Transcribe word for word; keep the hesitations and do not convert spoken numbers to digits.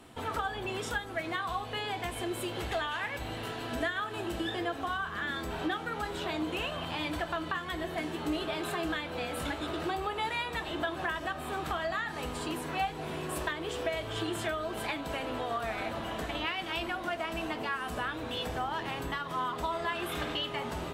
Holy Nation, we're now open at S M City Clark. Now, nandito na po ang number one trending and Kapampangan Authentic Made Enzymatis. Matitikman mo na rin ang ibang products ng Cola like cheese bread, Spanish bread, cheese rolls, and many more. Ayan, I know madaming nag-aabang dito and now uh, Cola is located